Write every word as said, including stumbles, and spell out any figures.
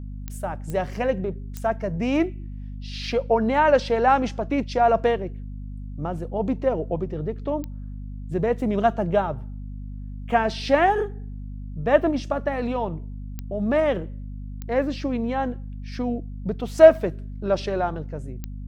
פסק. זה החלק בפסק הדין שעונה על השאלה המשפטית שעל הפרק. מה זה אוביטר או אוביטר דיקטום? זה בעצם אמרת אגב. כאשר בית המשפט העליון אומר איזשהו עניין שהוא בתוספת לשאלה המרכזית,